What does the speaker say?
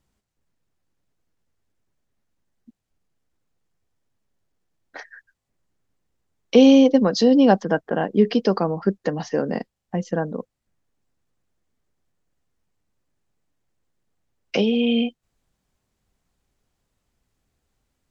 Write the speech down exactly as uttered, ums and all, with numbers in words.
ええー、でもじゅうにがつだったら雪とかも降ってますよね。アイスランド。ええー、